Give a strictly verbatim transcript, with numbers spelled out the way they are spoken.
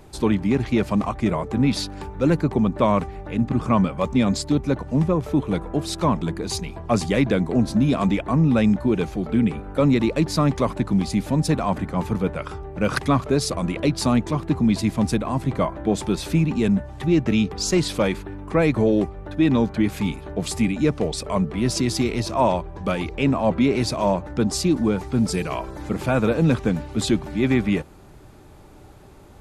tot die weergee van akkurate nuus, billike kommentaar en programme wat nie aanstootlik, onwelvoeglik of skadelik is nie. As jy dink ons nie aan die aanlyn kode voldoen nie, kan jy die Uitsaai Klagtekommissie van Suid-Afrika verwittig. Rig klagtes aan die Uitsaai Klagtekommissie van Suid-Afrika, posbus vier een twee drie ses vyf, Craig Hall twee nul twee vier of stuur 'n e-pos aan b c c s a by n a b s a punt co punt z a. Vir verdere inligting besoek w w w